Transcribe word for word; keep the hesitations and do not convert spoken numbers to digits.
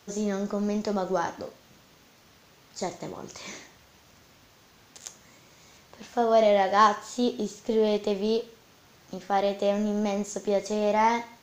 così non commento ma guardo certe volte. Per favore ragazzi, iscrivetevi, mi farete un immenso piacere.